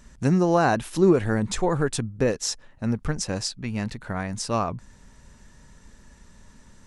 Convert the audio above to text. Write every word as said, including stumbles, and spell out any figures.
Then the lad flew at her and tore her to bits, and the princess began to cry and sob.